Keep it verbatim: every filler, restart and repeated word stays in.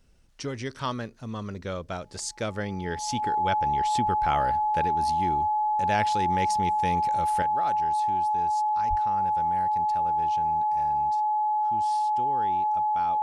George, your comment a moment ago about discovering your secret weapon, your superpower, that it was you, it actually makes me think of Fred Rogers, who's this icon of American television and whose story about